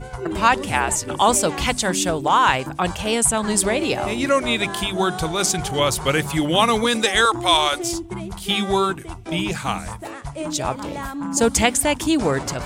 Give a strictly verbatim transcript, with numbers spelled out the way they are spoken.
our podcast, and also catch our show live on K S L News Radio. Now, you don't need a keyword to listen to us, but if you want to win the AirPods, keyword Beehive. Good job, Dave. So text that keyword to